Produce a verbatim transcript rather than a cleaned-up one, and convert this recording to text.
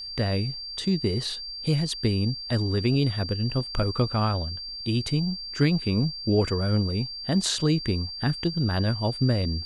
Day to this, he has been a living inhabitant of Pocock Island, eating, drinking water only, and sleeping after the manner of men.